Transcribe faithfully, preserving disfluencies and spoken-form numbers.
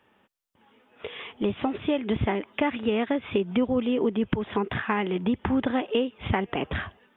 L'essentiel de sa carrière s'est déroulé au dépôt central des poudres et salpêtres.